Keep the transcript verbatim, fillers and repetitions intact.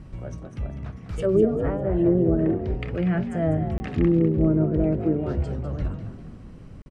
Close, close, close. So we'll add a new one. We have to move one over there if we want to, but we don't.